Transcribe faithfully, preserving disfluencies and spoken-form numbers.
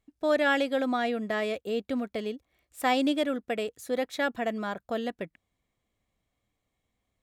പോരാളികളുമായുണ്ടായ ഏറ്റുമുട്ടലിൽ സൈനികരുൾപ്പെടെ സുരക്ഷാഭടൻമാർ കൊല്ലപ്പെട്ടു